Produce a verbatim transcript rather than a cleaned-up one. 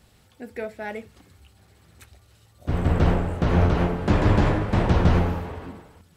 Let's go, fatty.